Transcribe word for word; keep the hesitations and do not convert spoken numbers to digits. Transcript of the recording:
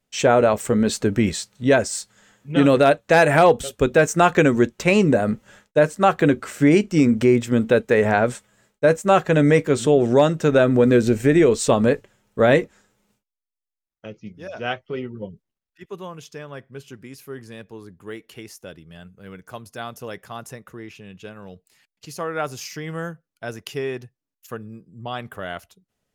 shout out from Mister Beast. Yes. No. You know, that, that helps, but that's not going to retain them. That's not going to create the engagement that they have. That's not going to make us all run to them when there's a video summit, right? That's exactly yeah. wrong. People don't understand, like, Mister Beast, for example, is a great case study, man. Like, when it comes down to, like, content creation in general, he started as a streamer as a kid for Minecraft,